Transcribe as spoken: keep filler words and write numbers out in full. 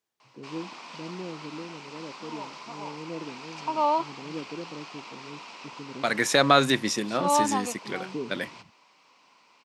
Entonces, vamos a hacerlo de manera aleatoria, no en orden, ¿no? Hago. De manera aleatoria para que podamos... Para que sea más difícil, ¿no? Sí, sí, sí, claro. Sí. Dale.